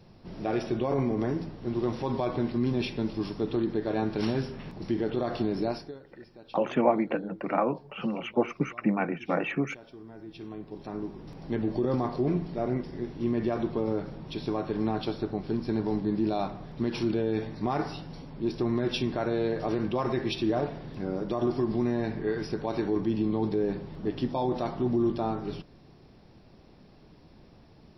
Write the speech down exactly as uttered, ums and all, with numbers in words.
Dar este doar un moment, pentru că în fotbal, pentru mine și pentru jucătorii pe care antrenez, cu picătura chinezească, este acela... El seu hàbitat natural són els boscos primaris baixos. Ceea ce urmează e cel mai important lucru. Ne bucurăm acum, dar imediat după ce se va termina această conferință ne vom gândi la meciul de marți. Este un meci în care avem doar de câștigat, doar lucruri bune, se poate vorbi din nou de echipa U T A, clubul U T A,